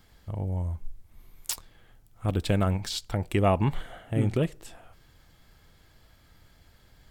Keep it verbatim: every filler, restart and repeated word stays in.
Og hadde ikke en angsttanke i verden, egentlig.